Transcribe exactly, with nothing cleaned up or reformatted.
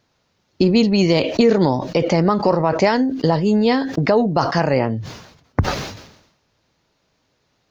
Ibilbide irmo eta emankor batean, lagina gau bakarrean.